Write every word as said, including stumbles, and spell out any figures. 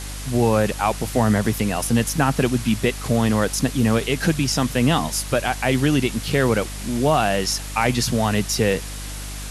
would outperform everything else. And it's not that it would be Bitcoin or it's not, you know, it, it could be something else, but I, I really didn't care what it was. I just wanted to